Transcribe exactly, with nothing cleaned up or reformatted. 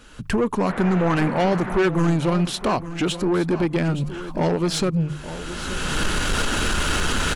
Two o'clock in the morning, all the queer goings-on stopped, just the way they began. All of a sudden,